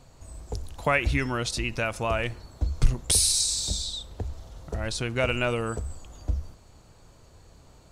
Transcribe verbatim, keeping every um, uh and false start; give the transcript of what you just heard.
Quite humorous to eat that fly. Alright, so we've got another